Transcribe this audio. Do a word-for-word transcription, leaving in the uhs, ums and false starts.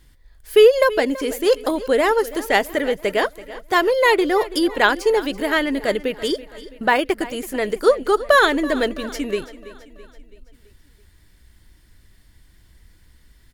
ఫీల్డ్లో పనిచేసే ఓ పురావస్తు శాస్త్రవేత్తగా, తమిళనాడులో ఈ ప్రాచీన విగ్రహాలను కనిపెట్టి, బయటకు తీసినందుకు గొప్ప ఆనందమనిపించింది.